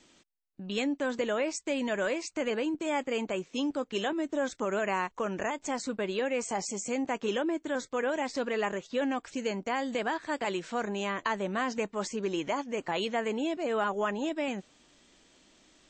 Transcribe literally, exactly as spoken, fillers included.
Vientos del oeste y noroeste de veinte a treinta y cinco kilómetros por hora, con rachas superiores a sesenta kilómetros por hora sobre la región occidental de Baja California, además de posibilidad de caída de nieve o aguanieve en